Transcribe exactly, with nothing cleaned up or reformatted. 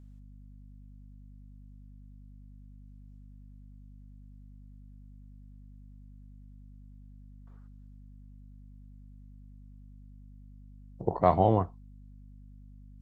Oklahoma.